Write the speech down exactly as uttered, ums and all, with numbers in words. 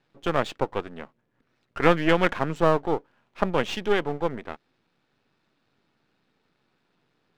어쩌나 싶었거든요. 그런 위험을 감수하고 한번 시도해 본 겁니다.